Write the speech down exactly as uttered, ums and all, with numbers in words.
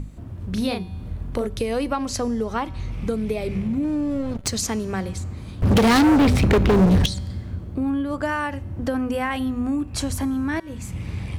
Bien, porque hoy vamos a un lugar donde hay muchos animales, grandes y pequeños. ¿Un lugar donde hay muchos animales?